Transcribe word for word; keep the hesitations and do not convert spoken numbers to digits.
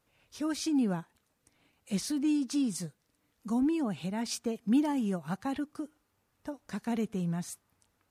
表紙には エスディージーズ ゴミを減らして未来を明るくと書かれています。